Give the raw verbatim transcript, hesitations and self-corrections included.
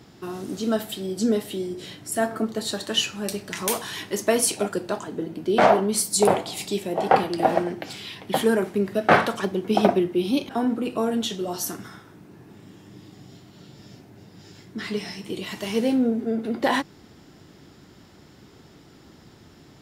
ديما في ديما في ساكم تشرطشوا هذيك الهواء سبايسي اورك تقعد بالكدا والميستجر كيف كيف هذيك الفلورال بينك بيبر تقعد بالبيهي بالبيهي امبري اورنج بلاسم محليها هذه ريحتها هذه